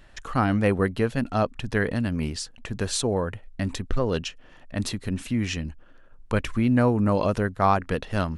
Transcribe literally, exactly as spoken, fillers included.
crime they were given up to their enemies, to the sword, and to pillage, and to confusion. But we know no other God but him.